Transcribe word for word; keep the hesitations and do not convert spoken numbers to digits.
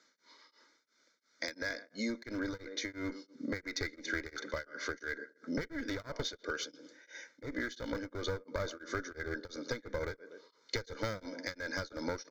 and that you can relate to maybe taking three days to buy a refrigerator. Maybe you're the opposite person. Maybe you're someone who goes out and buys a refrigerator and doesn't think about it, gets it home, and then has an emotional